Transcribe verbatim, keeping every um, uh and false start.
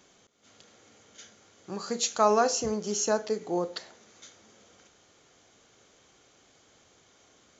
махачкала семидесятый год